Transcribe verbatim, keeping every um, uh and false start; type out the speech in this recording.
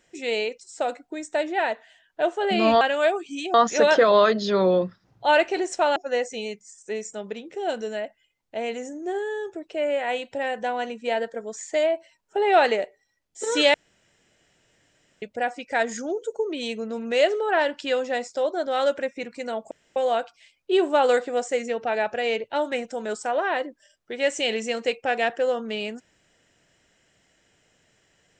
jeito, só que com o estagiário. Aí eu falei, Nossa, eu ri. Nossa, eu, que ódio! A hora que eles falaram, eu falei assim, vocês estão brincando, né? Aí eles, não, porque aí pra dar uma aliviada pra você. Eu falei, olha, se é pra ficar junto comigo no mesmo horário que eu já estou dando aula, eu prefiro que não coloque. E o valor que vocês iam pagar pra ele aumenta o meu salário. Porque assim, eles iam ter que pagar pelo menos